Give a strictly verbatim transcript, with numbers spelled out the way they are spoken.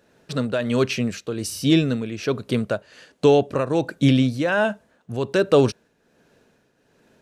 да, не очень, что ли, сильным или еще каким-то, то пророк Илия, вот это уже